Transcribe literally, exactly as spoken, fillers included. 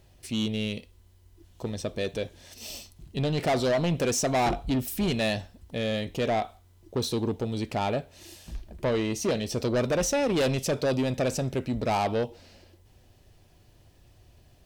fini, come sapete. In ogni caso, a me interessava il fine eh, che era questo gruppo musicale. Poi sì, ho iniziato a guardare serie, ho iniziato a diventare sempre più bravo.